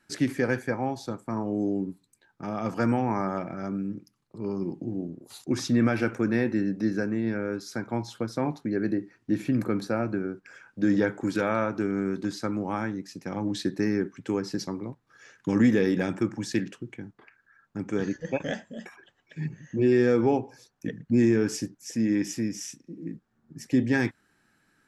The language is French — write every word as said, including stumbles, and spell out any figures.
ce qui fait référence enfin, au, à, à vraiment à, à, au, au cinéma japonais des, des années cinquante soixante, où il y avait des, des films comme ça, de, de yakuza, de, de samouraï, et cetera, où c'était plutôt assez sanglant. Bon, lui, il a, il a un peu poussé le truc, un peu à l'extrême. Mais euh, bon, mais euh, c'est, c'est, c'est, c'est- ce qui est bien